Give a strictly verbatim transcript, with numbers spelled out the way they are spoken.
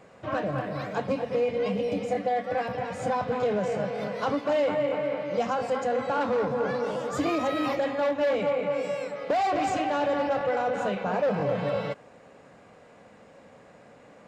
अधिक देर नहीं टिक सकता श्राप के वश। अब मैं यहाँ से चलता हूँ, श्री हरि चरणों में दो ऋषि नारद का प्रणाम स्वीकार हो।